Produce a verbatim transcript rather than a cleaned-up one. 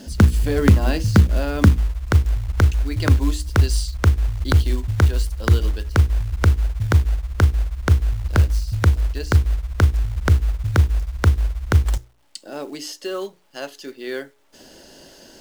It's very nice. Um, we can boost this E Q just a little bit. That's like this. Uh, we still have to hear